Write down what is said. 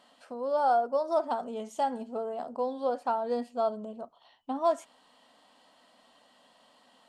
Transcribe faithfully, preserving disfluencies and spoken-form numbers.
除了工作上的，也像你说的一样，工作上认识到的那种，然后其